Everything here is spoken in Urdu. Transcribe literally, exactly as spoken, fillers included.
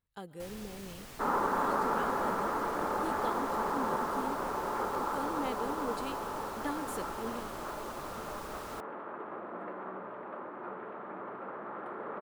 اگر میں نے آج رات تک یہ کام ختم نہ کیا تو کل میڈم مجھے ڈانٹ سکتی ہیں۔